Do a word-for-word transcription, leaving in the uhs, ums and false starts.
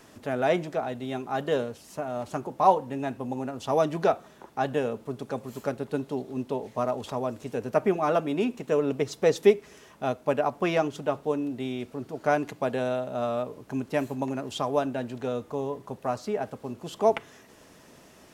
Antara lain juga ada yang ada sangkut paut dengan pembangunan usahawan juga. Ada peruntukan-peruntukan tertentu untuk para usahawan kita. Tetapi malam ini kita lebih spesifik uh, kepada apa yang sudah pun diperuntukkan kepada uh, Kementerian Pembangunan Usahawan dan juga Ko- Koperasi ataupun KUSKOP